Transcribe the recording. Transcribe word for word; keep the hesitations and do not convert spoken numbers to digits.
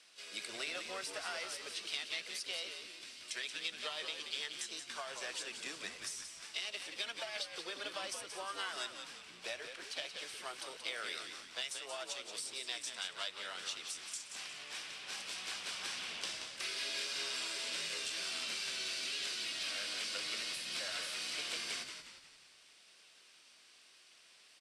You can lead a horse to ice, but you can't make him skate. Drinking and driving antique cars actually do mix. And if you're gonna bash the women of ice of Long Island, better protect your frontal area. Thanks for watching. We'll see you next time right here on Cheap Seats.